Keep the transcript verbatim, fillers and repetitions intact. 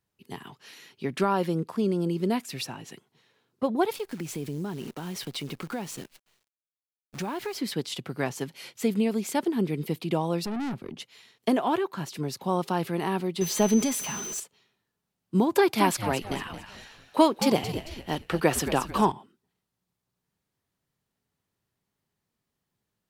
now. You're driving, cleaning, and even exercising. But what if you could be saving money by switching to Progressive? Drivers who switch to Progressive save nearly seven hundred fifty dollars on average, and auto customers qualify for an average of seven discounts. Multitask, Multitask right, right now. now. Quote, Quote today, today at progressive dot com.